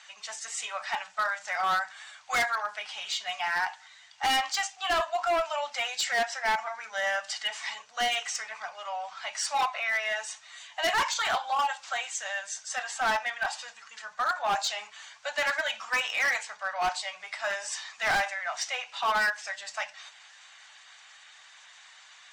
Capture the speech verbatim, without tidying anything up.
just to see what kind of birds there are wherever we're vacationing at. And just, you know, we'll go on little day trips around where we live to different lakes or different little, like, swamp areas. And there's actually a lot of places set aside, maybe not specifically for bird watching, but that are really great areas for bird watching because they're either, you know, state parks or just, like,